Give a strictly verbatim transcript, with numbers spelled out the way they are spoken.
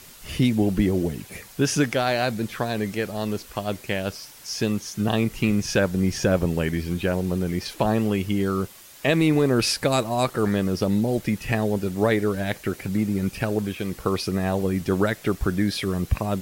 he will be awake. This is a guy I've been trying to get on this podcast since nineteen seventy-seven, ladies and gentlemen, and he's finally here. Emmy winner Scott Aukerman is a multi-talented writer, actor, comedian, television personality, director, producer, and podcast